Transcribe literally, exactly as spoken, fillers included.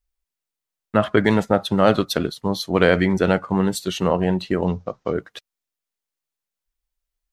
Nach Beginn des Nationalsozialismus wurde er wegen seiner kommunistischen Orientierung verfolgt.